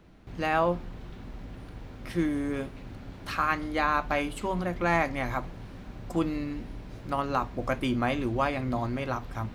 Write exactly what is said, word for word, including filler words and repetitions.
แล้วคือทานยาไปช่วงแรกๆเนี่ยครับคุณนอนหลับปกติไหมหรือว่ายังนอนไม่หลับครับ